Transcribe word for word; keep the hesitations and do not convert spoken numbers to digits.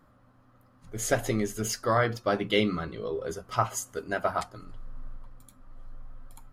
The setting is described by the game manual as a past that never happened.